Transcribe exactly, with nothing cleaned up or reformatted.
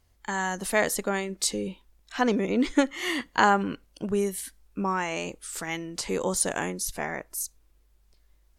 uh, the ferrets are going to honeymoon um, with my friend who also owns ferrets.